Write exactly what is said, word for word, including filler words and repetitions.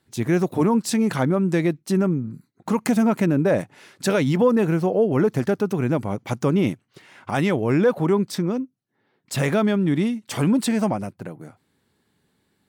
그래서 고령층이 감염되겠지는 그렇게 생각했는데 제가 이번에 그래서 어 원래 델타 때도 그랬나 봤더니 아니요, 원래 고령층은 재감염률이 젊은 층에서 많았더라고요.